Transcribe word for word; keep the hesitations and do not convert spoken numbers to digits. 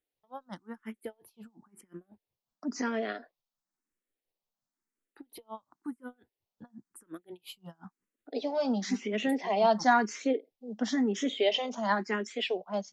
我每个月还交七十五块钱吗？不交呀。不交不交，那怎么给你续啊？因为你是学生才要交七，不是你是学生才要交七十五块钱。